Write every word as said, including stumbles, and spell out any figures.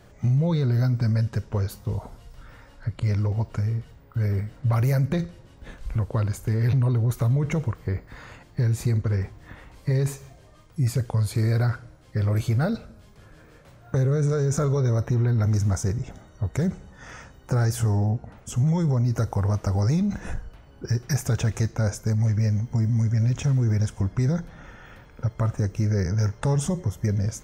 muy elegantemente puesto aquí el logote de Variante, lo cual este, él no le gusta mucho porque él siempre es y se considera el original, pero es, es algo debatible en la misma serie, ¿ok? Trae su, su muy bonita corbata Godín. Esta chaqueta esté muy bien, muy, muy bien hecha, muy bien esculpida. La parte aquí de, del torso pues viene